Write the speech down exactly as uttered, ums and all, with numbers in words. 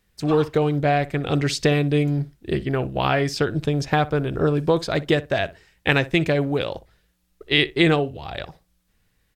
it's worth going back and understanding, you know, why certain things happen in early books. I get that. And I think I will in a while.